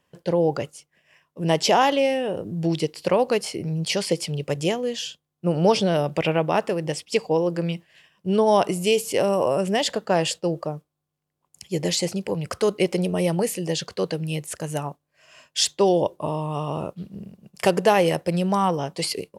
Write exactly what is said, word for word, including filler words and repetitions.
трогать. Вначале будет трогать, ничего с этим не поделаешь. Ну, можно прорабатывать, да, с психологами. Но здесь, э, знаешь, какая штука? Я даже сейчас не помню, кто, это не моя мысль, даже кто-то мне это сказал, что э, когда я понимала, то есть